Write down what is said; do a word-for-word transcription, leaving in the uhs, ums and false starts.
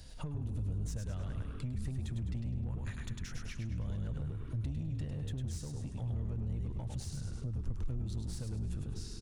Hold, villain, said I, do you think to redeem one act of treachery by another? And do you dare to insult the honour of a naval officer with a proposal so infamous?